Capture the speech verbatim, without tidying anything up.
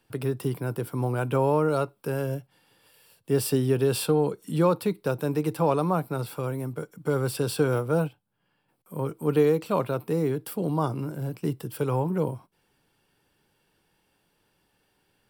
kritiken att det är för många dagar, att eh, det är si och det är så. Jag tyckte att den digitala marknadsföringen be- behöver ses över. Och, och det är klart att det är ju två man, ett litet förlag då.